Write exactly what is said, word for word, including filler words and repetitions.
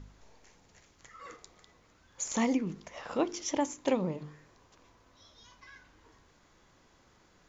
салют хочешь расстроим